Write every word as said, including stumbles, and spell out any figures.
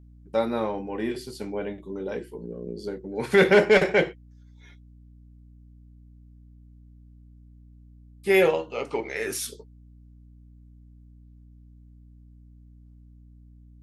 Dan a morirse, se mueren con el iPhone, ¿no? O sea, como... ¿Qué onda con eso?